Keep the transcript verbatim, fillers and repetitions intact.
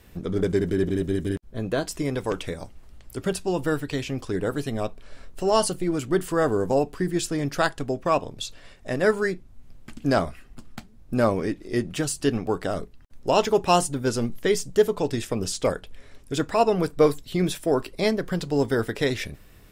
And that's the end of our tale. The principle of verification cleared everything up, philosophy was rid forever of all previously intractable problems, and every... No. No, it, it just didn't work out. Logical positivism faced difficulties from the start. There's a problem with both Hume's fork and the principle of verification.